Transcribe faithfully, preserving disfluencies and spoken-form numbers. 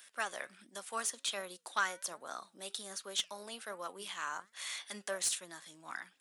Brother, the force of charity quiets our will, making us wish only for what we have and thirst for nothing more.